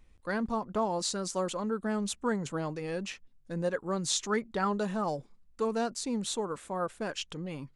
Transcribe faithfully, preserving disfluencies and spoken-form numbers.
Grandpop Dawes says there's underground springs round the edge, and that it runs straight down to hell, though that seems sort of far-fetched to me.